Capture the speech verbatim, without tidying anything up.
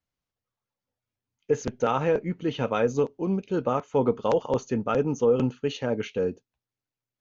Es wird daher üblicherweise unmittelbar vor Gebrauch aus den beiden Säuren frisch hergestellt.